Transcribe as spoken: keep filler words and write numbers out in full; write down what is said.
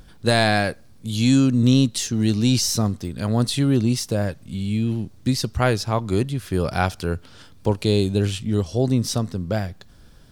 that you need to release something. And once you release that, you be surprised how good you feel after. Porque there's, you're holding something back.